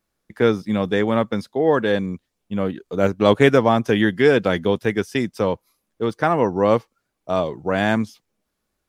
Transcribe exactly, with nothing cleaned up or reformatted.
because, you know, they went up and scored, and, you know, that's okay, Devonta, you're good. Like, go take a seat. So it was kind of a rough uh, Rams